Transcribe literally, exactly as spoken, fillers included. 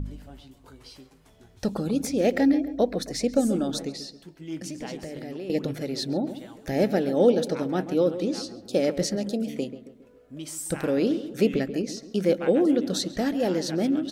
Το κορίτσι έκανε όπως της είπε ο νουνός της. Ζήτησε τα εργαλεία για τον θερισμό, τα έβαλε όλα στο δωμάτιό της και έπεσε να κοιμηθεί. Το πρωί, δίπλα της, είδε όλο το σιτάρι αλεσμένο